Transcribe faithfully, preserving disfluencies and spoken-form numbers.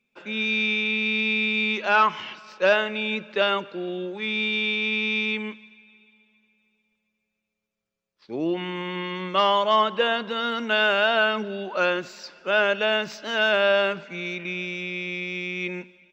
في أحسن تقويم ثم رددناه أسفل سافلين